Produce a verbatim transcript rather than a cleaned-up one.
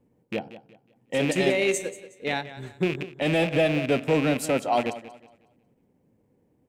Yeah. And so two and, days, yeah. And then, then the program starts August.